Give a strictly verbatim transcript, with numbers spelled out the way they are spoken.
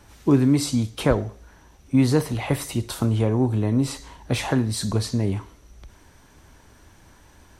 udem-is yekkaw, yuza-t lḥift yeṭṭfen gar wuglan-is acḥal d iseggasen aya.